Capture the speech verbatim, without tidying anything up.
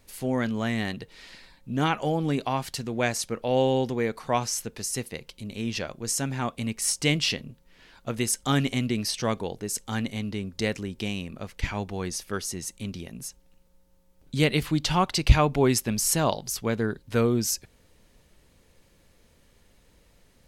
foreign land, not only off to the west, but all the way across the Pacific in Asia, was somehow an extension of this unending struggle, this unending deadly game of cowboys versus Indians. Yet if we talk to cowboys themselves, whether those